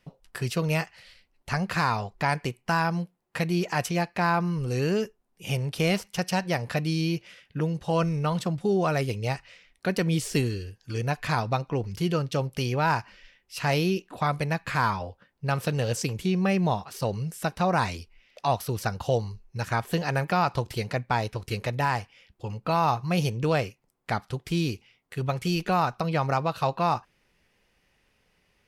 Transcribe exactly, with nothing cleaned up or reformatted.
คือช่วงเนี้ยทั้งข่าวการติดตามคดีอาชญากรรมหรือเห็นเคสชัดๆอย่างคดีลุงพลน้องชมพู่อะไรอย่างเนี้ยก็จะมีสื่อหรือนักข่าวบางกลุ่มที่โดนโจมตีว่าใช้ความเป็นนักข่าวนำเสนอสิ่งที่ไม่เหมาะสมสักเท่าไหร่ออกสู่สังคมนะครับซึ่งอันนั้นก็ถกเถียงกันไปถกเถียงกันได้ผมก็ไม่เห็นด้วยกับทุกที่คือบางที่ก็ต้องยอมรับว่าเขาก็